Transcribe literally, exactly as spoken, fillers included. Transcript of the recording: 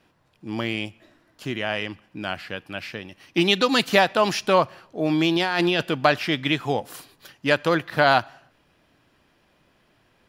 мы теряем наши отношения. И не думайте о том, что у меня нет больших грехов. Я только